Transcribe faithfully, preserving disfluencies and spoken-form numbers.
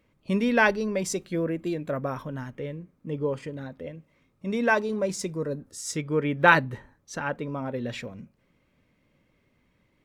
Hindi laging may security yung trabaho natin, negosyo natin. Hindi laging may sigura- siguridad sa ating mga relasyon.